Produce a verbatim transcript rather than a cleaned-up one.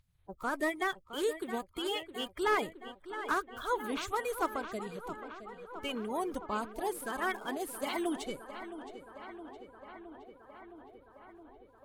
નૌકાદળના એક વ્યક્તિએ એકલાએ આખા વિશ્વની સફર કરી હતી. તે નોંધપાત્ર, સરળ અને સહેલું છે.